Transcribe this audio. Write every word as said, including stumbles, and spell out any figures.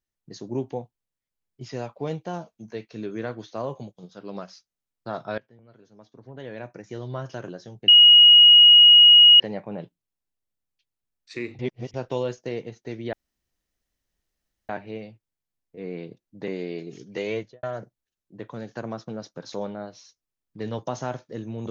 de su grupo, y se da cuenta de que le hubiera gustado como conocerlo más. O sea, haber tenido una relación más profunda y haber apreciado más la relación que tenía con él. Sí. Y empieza todo este, este viaje eh, de, de ella, de conectar más con las personas, de no pasar el mundo